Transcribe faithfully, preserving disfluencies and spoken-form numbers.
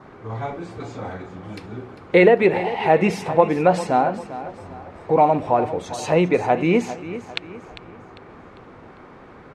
Hədis də səhihdir, düzdür. Elə bir hədis tapa bilməzsən, Qurana müxalif olsun. Səhih bir hədis